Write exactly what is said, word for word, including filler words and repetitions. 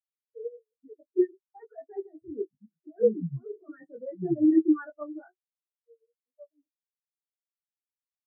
Faz sentido. Quando começa a doer, também já demora para usar.